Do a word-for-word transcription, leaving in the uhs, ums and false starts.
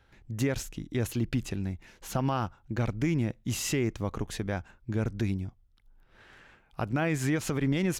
дерзкий и ослепительный. Сама гордыня и сеет вокруг себя гордыню. Одна из ее современниц